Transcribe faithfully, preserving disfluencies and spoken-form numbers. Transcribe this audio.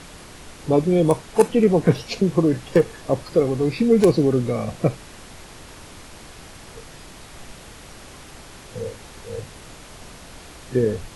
나중에 막 껍질이 벗겨질 정도로 이렇게 아프더라고. 너무 힘을 줘서 그런가. 네, 네. 네.